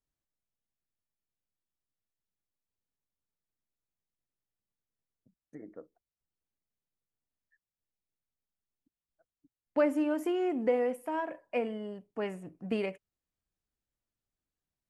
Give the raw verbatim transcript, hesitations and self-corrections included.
Sí, to- Pues sí o sí debe estar el, pues, director.